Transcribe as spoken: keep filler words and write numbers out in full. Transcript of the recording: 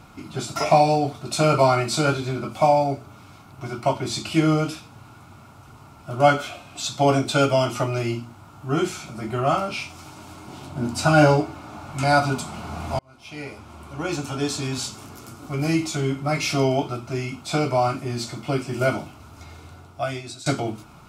just a pole, the turbine inserted into the pole with it properly secured, a rope supporting the turbine from the roof of the garage, and a tail mounted on a chair. The reason for this is we need to make sure that the turbine is completely level. I use a simple